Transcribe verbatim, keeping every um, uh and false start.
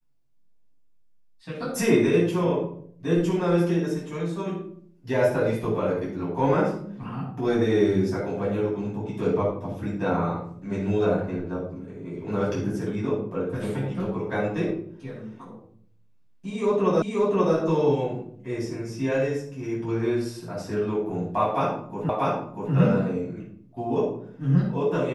¿cierto? Sí, de hecho, de hecho, una vez que hayas hecho eso, ya está listo para que te lo comas. Ajá. Puedes acompañarlo con un poquito de papa frita menuda en la, eh, una vez que esté servido, para que esté un poquito Perfecto. crocante. Qué rico. Y otro, da- y otro dato esencial es que puedes hacerlo con papa, cor- papa Ujú, cortada en cubo, ujú. o también